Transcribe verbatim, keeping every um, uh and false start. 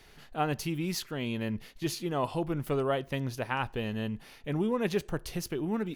on a T V screen and just, you know, hoping for the right things to happen. And, and we want to just participate. We want to be